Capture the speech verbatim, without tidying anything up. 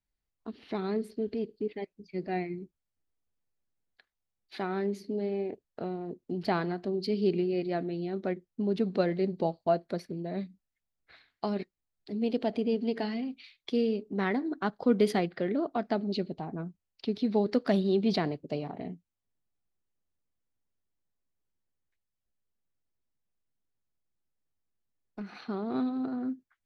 अब फ्रांस में भी इतनी सारी जगह है। फ्रांस में अ, जाना तो मुझे हिली एरिया में ही है, बट मुझे बर्लिन बहुत पसंद है। और मेरे पतिदेव ने कहा है कि मैडम आप खुद डिसाइड कर लो और तब मुझे बताना, क्योंकि वो तो कहीं भी जाने को तैयार है। हाँ,